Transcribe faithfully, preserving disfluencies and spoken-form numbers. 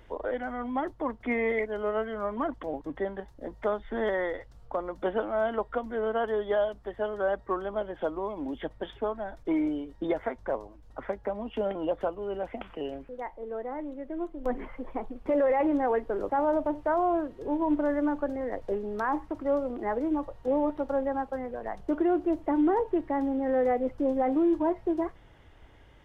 Era normal porque era el horario normal, ¿entiendes? Entonces, cuando empezaron a haber los cambios de horario, ya empezaron a haber problemas de salud en muchas personas y, y afecta, afecta mucho en la salud de la gente. Mira, el horario, yo tengo cincuenta y seis años, el horario me ha vuelto loco. El sábado pasado hubo un problema con el horario. En marzo, creo que en abril no, hubo otro problema con el horario. Yo creo que está mal que cambien el horario, si la luz igual se da.